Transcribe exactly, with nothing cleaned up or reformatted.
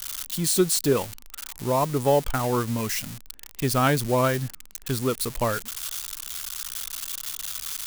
He stood still, robbed of all power of motion, his eyes wide, his lips apart.